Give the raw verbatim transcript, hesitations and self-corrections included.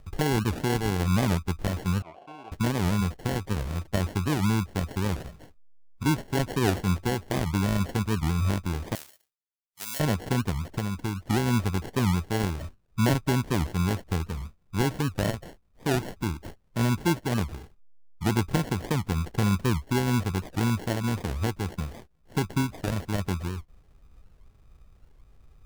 bipolar disorder or manic depression, monoring is characterized by severe mood fluctuations. These fluctuations go far beyond simply being happy or sad. Manic symptoms can include feelings of extreme euphoria, marked increase in risk-taking, racing thoughts, short speech, and increased energy. The depressive symptoms can include feelings of extreme sadness or hopelessness, fatigue, self-lethargy,